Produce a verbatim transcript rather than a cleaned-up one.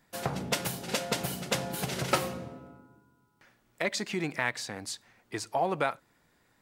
Executing accents is all about